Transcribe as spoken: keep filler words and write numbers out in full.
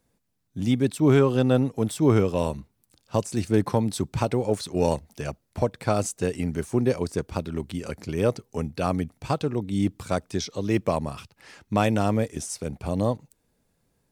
Liebe Zuhörerinnen und Zuhörer, herzlich willkommen zu Patho aufs Ohr, der Podcast, der Ihnen Befunde aus der Pathologie erklärt und damit Pathologie praktisch erlebbar macht. Mein Name ist Sven Perner.